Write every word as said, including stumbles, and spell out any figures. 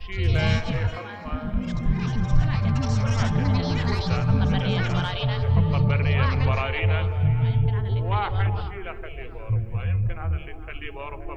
Chile e Panama. الحكم البرية من برارينا. واحد شيء لا خليه بأوروبا، يمكن هذا اللي تخليه بأوروبا.